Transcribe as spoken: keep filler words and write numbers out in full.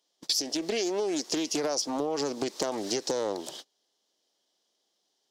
в сентябре, ну и третий раз может быть там где-то